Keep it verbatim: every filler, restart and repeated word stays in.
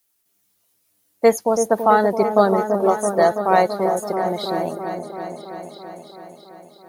This was the final deployment of "Gloster" prior to its decommissioning.